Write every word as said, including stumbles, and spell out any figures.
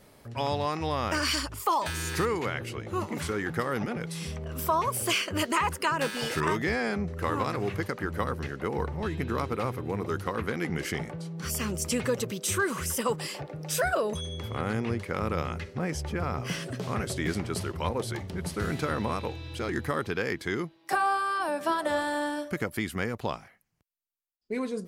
All online. Uh, false. True, actually. You can sell your car in minutes. False? That's gotta be... True again. Carvana will pick up your car from your door, or you can drop it off at one of their car vending machines. Sounds too good to be true, so... True! Finally caught on. Nice job. Honesty isn't just their policy, it's their entire model. Sell your car today, too. Carvana. Pickup fees may apply. We were just